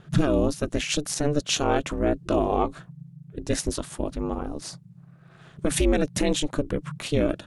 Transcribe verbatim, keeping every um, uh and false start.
proposed that they should send the child to Red Dog, a distance of forty miles, where female attention could be procured.